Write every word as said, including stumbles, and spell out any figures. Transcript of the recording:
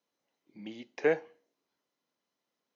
Miete